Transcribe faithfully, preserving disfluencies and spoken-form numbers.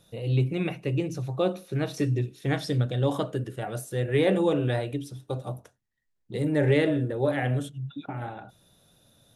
الاتنين محتاجين صفقات في نفس الدف... في نفس المكان اللي هو خط الدفاع، بس الريال هو اللي هيجيب صفقات اكتر، لان الريال واقع الموسم ده.